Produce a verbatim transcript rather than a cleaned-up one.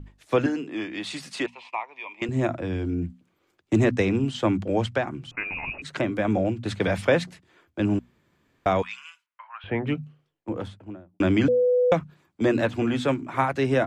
Forleden, øh, sidste tirsdag, snakkede vi om hende her, øh, hende her dame, som bruger spermscreme hver morgen. Det skal være friskt, men hun er jo ingen. Hun er single. Hun er, hun er, hun er mild, men at hun ligesom har det her